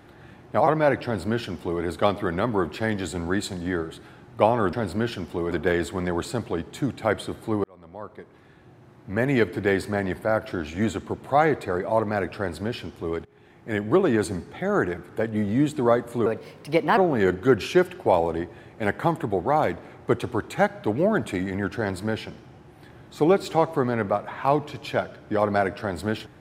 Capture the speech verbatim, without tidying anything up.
Now, automatic transmission fluid has gone through a number of changes in recent years. Gone are transmission fluid the days when there were simply two types of fluid on the market. Many of today's manufacturers use a proprietary automatic transmission fluid, and it really is imperative that you use the right fluid to get not only a good shift quality and a comfortable ride, but to protect the warranty in your transmission. So let's talk for a minute about how to check the automatic transmission.